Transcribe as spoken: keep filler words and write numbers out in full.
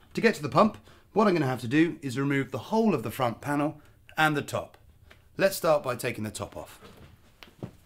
To get to the pump, what I'm going to have to do is remove the whole of the front panel and the top. Let's start by taking the top off.